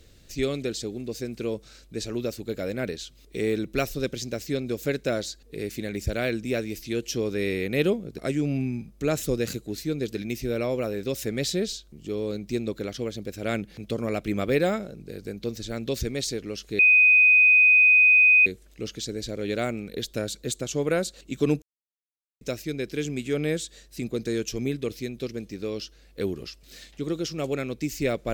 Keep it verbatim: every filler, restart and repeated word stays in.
del segundo centro de salud de Azuqueca de Henares. El plazo de presentación de ofertas eh, finalizará el día dieciocho de enero. Hay un plazo de ejecución desde el inicio de la obra de doce meses. Yo entiendo que las obras empezarán en torno a la primavera. Desde entonces serán doce meses los que, los que se desarrollarán estas, estas obras, y con un de tres millones cincuenta y ocho mil doscientos veintidós euros. Yo creo que es una buena noticia para